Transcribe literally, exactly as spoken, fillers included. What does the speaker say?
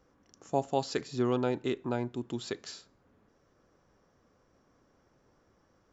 four four six zero nine eight nine two two six